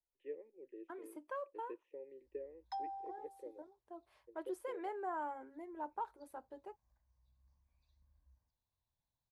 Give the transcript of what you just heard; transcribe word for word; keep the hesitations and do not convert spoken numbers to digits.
dirhams ou les, Ah, mais c'est top, les hein? sept cent mille dirhams? Oui, Ouais, c'est exactement. vraiment top. Bah, tu sais, Exactement. même, euh, même l'appart, ça peut être